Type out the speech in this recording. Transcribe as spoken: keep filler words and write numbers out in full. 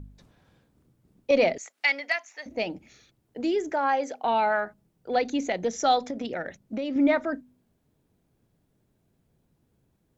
It is. And that's the thing. These guys are, like you said, the salt of the earth. They've never